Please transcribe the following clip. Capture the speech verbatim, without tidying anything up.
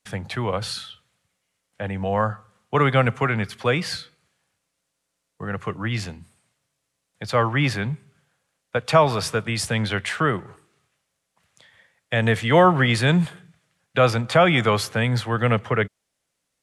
thing to us anymore. What are we going to put in its place? We're going to put reason. It's our reason that tells us that these things are true. And if your reason doesn't tell you those things, we're going to put a